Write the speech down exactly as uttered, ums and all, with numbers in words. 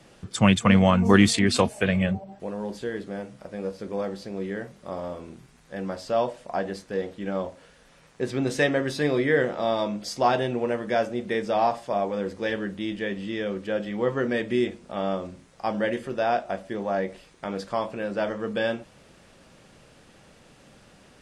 twenty twenty-one, where do you see yourself fitting in? Win a World Series, man. I think that's the goal every single year. Um, and myself, I just think, you know, it's been the same every single year. Um, slide in whenever guys need days off, uh, whether it's Gleyber, D J, Gio, Judgy, wherever it may be. Um, I'm ready for that. I feel like I'm as confident as I've ever been.